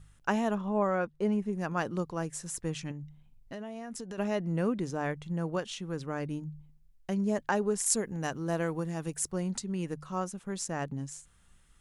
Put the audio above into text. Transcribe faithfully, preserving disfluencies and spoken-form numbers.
I had a horror of anything that might look like suspicion, and I answered that I had no desire to know what she was writing, and yet I was certain that letter would have explained to me the cause of her sadness.